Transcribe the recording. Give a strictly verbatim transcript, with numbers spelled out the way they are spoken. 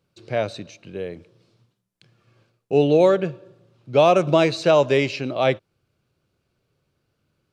passage today. O Lord, God of my salvation, I